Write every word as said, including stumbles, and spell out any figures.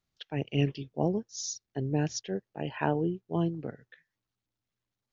by Andy Wallace and mastered by Howie Weinberg.